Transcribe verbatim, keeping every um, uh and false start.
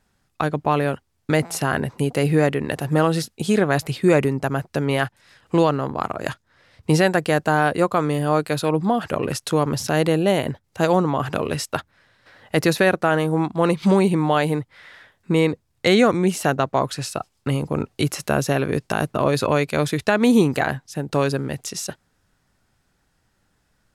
aika paljon metsään, että niitä ei hyödynnetä. Meillä on siis hirveästi hyödyntämättömiä luonnonvaroja. Niin sen takia tämä jokamiehenoikeus on ollut mahdollista Suomessa edelleen, tai on mahdollista. Että jos vertaa niin kuin moniin muihin maihin, niin ei ole missään tapauksessa niin kuin itsestäänselvyyttä, että olisi oikeus yhtään mihinkään sen toisen metsissä.